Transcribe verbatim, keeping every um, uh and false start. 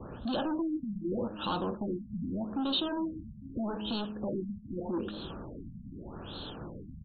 The other one is toggle condition, in which case it is mixed.